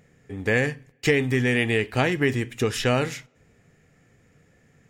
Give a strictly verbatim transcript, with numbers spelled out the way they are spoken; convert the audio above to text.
kendilerini kaybedip coşar,